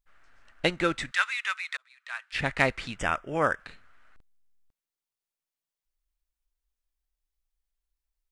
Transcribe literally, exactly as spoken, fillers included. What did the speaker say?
and go to w w w dot check I P dot org.